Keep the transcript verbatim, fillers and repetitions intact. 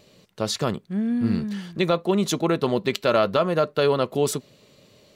確かに、うん、うん、で学校にチョコレート持ってきたらダメだったような校則